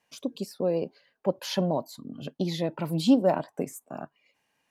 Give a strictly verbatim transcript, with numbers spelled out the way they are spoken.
sztuki swojej pod przemocą i że prawdziwy artysta